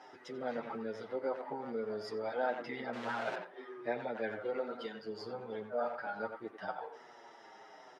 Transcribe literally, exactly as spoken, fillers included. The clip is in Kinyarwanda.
Hitimana akomeza avuga ko umuyobozi wa radiyo yahamagajwe n'umugenzuzi w'umurimo akanga kwitaba.